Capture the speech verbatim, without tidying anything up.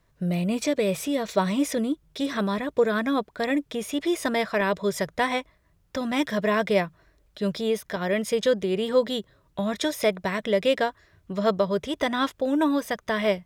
मैंने जब ऐसी अफवाहें सुनीं कि हमारा पुराना उपकरण किसी भी समय खराब हो सकता है, तो मैं घबरा गया, क्योंकि इस कारण से जो देरी होगी और जो सेटबैक लगेगा, वह बहुत ही तनावपूर्ण हो सकता है।